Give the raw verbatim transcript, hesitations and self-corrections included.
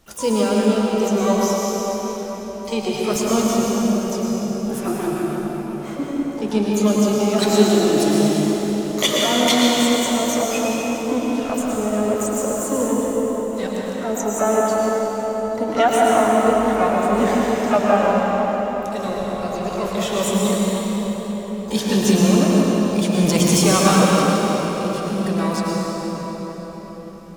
Nach zehn Jahren hier in diesem Haus tätig, fast neunzig Anfang an. Wir gehen jetzt neunziger Jahre. Hast du mir ja letztens erzählt. Ja. Also seit dem ersten Augenblick quasi dabei. Genau, also wird aufgeschlossen hier. Ich bin Simone, ich bin sechzig Jahre alt. Ich bin genauso.